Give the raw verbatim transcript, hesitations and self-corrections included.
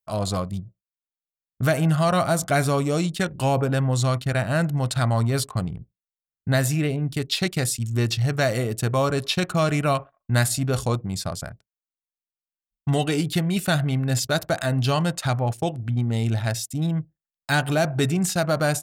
آزادی و اینها را از قضایایی که قابل مذاکره اند متمایز کنیم، نظیر اینکه چه کسی وجهه و اعتبار چه کاری را نصیب خود می سازد. موقعی که می فهمیم نسبت به انجام توافق بیمیل هستیم، اغلب بدین سبب است